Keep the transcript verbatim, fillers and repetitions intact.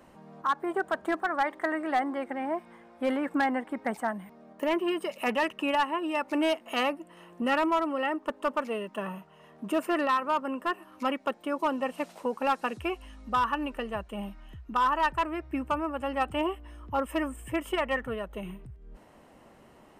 आप ये जो पत्तियों पर वाइट कलर की लाइन देख रहे हैं, ये लीफ माइनर की पहचान है। फ्रेंड, ये जो एडल्ट कीड़ा है ये अपने एग नरम और मुलायम पत्तों पर दे देता है, जो फिर लार्वा बनकर हमारी पत्तियों को अंदर से खोखला करके बाहर निकल जाते हैं। बाहर आकर वे प्यूपा में बदल जाते हैं और फिर फिर से एडल्ट हो जाते हैं।